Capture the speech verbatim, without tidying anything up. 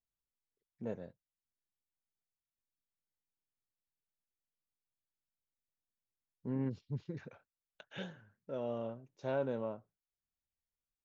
네네. 음. 어, 자연의 맛.